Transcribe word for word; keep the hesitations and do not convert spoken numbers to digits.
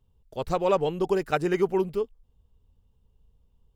কথা বলা বন্ধ করে কাজে লেগে পড়ুন তো!